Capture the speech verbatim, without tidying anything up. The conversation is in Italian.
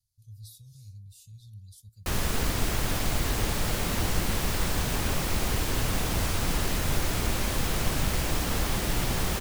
Il professore era disceso nella sua cabina.